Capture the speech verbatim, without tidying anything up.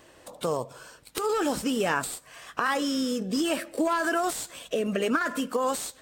Todos los días hay diez cuadros emblemáticos